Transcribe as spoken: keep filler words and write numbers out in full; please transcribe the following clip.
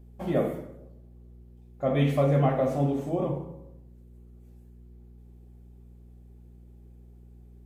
Aqui, ó. Acabei de fazer a marcação do furo.